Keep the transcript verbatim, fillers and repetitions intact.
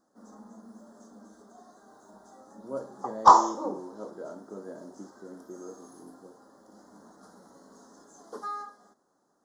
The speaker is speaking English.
What can I do to help the uncles and aunties clear tables and things?